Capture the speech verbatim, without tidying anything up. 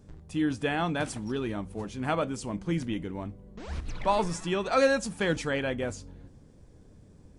Tears down. That's really unfortunate. How about this one? Please be a good one. Balls of steel. Okay, that's a fair trade, I guess.